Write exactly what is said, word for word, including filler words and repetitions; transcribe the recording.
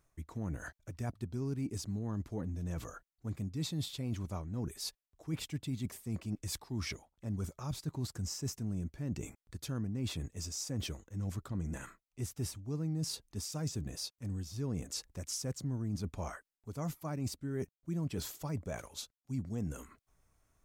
every corner, adaptability is more important than ever. When conditions change without notice, quick strategic thinking is crucial. And with obstacles consistently impending, determination is essential in overcoming them. It's this willingness, decisiveness, and resilience that sets Marines apart. With our fighting spirit, we don't just fight battles, we win them.